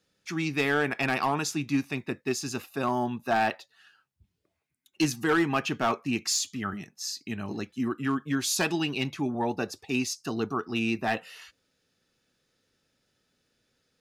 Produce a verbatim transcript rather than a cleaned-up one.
there, and, and I honestly do think that this is a film that is very much about the experience. You know, like you're you're you're settling into a world that's paced deliberately, that